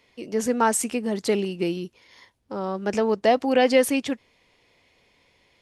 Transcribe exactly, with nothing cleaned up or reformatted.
जैसे मासी के घर चली गई, अ, मतलब होता है पूरा जैसे ही छुट्टी